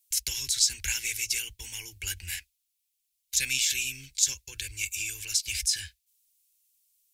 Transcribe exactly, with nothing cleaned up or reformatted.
z toho, co jsem právě viděl, pomalu bledne. Přemýšlím, co ode mě Io vlastně chce.